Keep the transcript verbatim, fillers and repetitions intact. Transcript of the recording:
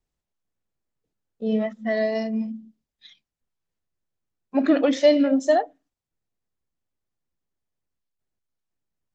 ايه مثلا؟ ممكن نقول فيلم مثلا.